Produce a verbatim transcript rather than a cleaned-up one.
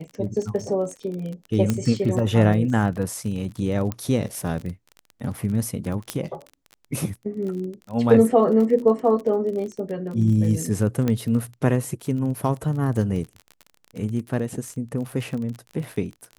todas as pessoas que, que Ele não tenta assistiram exagerar em nada, assim, ele é o que é, sabe? É um filme assim, ele é o que é. Uhum. Não, tipo, mas... não, fal- não ficou faltando e nem sobrando alguma coisa. Isso, exatamente. Não, parece que não falta nada nele. Ele parece, assim, ter um fechamento perfeito.